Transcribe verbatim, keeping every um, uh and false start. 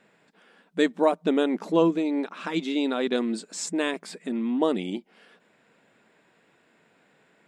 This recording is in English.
They've brought the men clothing, hygiene items, snacks, and money.